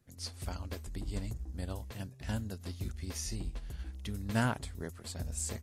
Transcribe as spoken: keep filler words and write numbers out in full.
It's found at the beginning, middle, and end of the U P C do not represent a sixth.